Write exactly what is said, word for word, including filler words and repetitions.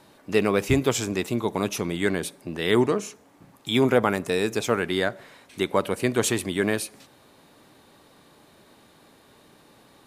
de novecientos sesenta y cinco coma ocho millones de euros y un remanente de tesorería de cuatrocientos seis millones